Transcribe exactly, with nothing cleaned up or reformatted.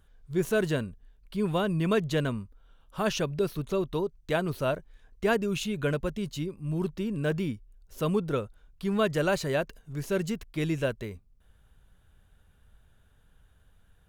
विसर्जन किंवा निमज्जनम हा शब्द सुचवतो त्यानुसार त्या दिवशी गणपतीची मूर्ती नदी, समुद्र किंवा जलाशयात विसर्जित केली जाते.